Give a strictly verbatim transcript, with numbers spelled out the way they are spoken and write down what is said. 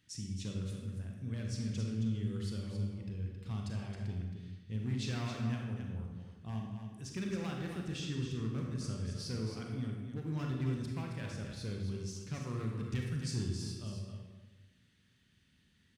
see each other. We hadn't seen each other in a year or so, so we need to contact and, and reach out and network more. Um, it's going to be a lot different this year with the remoteness of it. So, uh, you know, what we wanted to do in this podcast episode was cover the differences of